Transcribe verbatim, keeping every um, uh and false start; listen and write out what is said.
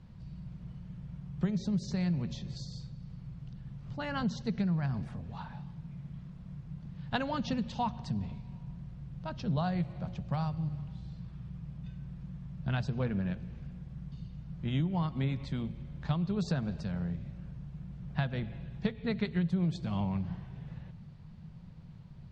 Bring some sandwiches. Plan on sticking around for a while. And I want you to talk to me about your life, about your problems. And I said, wait a minute. You want me to come to a cemetery, have a picnic at your tombstone,